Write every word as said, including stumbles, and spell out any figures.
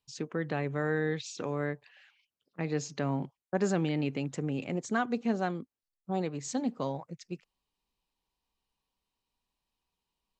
super diverse, or I just don't. That doesn't mean anything to me. And it's not because I'm trying to be cynical. It's because